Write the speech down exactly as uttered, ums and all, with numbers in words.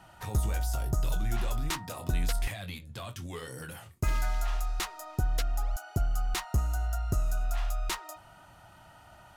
Cole's website w w w dot scatty dot word.